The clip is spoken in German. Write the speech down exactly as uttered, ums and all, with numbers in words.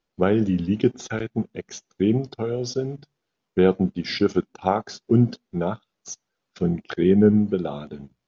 Weil die Liegezeiten extrem teuer sind, werden die Schiffe tags und nachts von Kränen beladen.